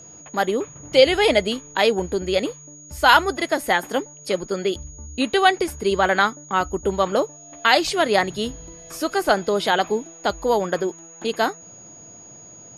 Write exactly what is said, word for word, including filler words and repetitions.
మరియు తెలివైనది అయి ఉంటుంది అని సాముద్రిక శాస్త్రం చెబుతుంది. ఇటువంటి స్త్రీ వలన ఆ కుటుంబంలో ఐశ్వర్యానికి, సుఖ సంతోషాలకు తక్కువ ఉండదు. ఇక